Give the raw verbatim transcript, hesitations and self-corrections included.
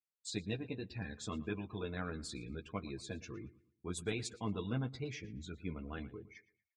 Significant attacks on biblical inerrancy in the twentieth century was based on the limitations of human language.